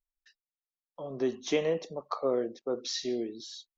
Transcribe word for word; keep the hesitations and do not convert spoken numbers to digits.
On the Jennette McCurdy web series.